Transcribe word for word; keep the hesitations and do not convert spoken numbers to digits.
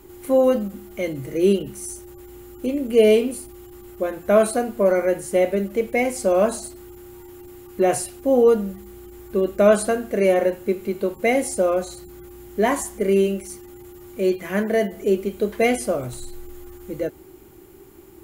food and drinks. In games, one thousand four hundred seventy pesos plus food, two thousand three hundred fifty-two pesos plus drinks, eight hundred eighty-two pesos with a